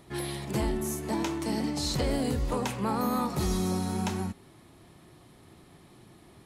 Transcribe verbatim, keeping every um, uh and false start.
That's not the shape of my heart.